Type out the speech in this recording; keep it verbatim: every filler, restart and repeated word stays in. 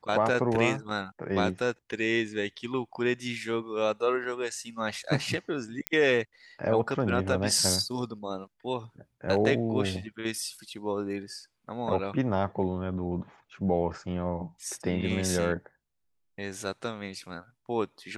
quatro a três, mano. quatro a três, velho. Que loucura de jogo. Eu adoro jogo assim. No- A a Champions League é, É é um outro campeonato nível, né, cara? absurdo, mano. Pô, É dá até gosto o, de ver esse futebol deles. Na é o moral. pináculo, né, do, do futebol, assim, ó, que tem de Sim, sim. melhor. Exatamente, mano. Pô,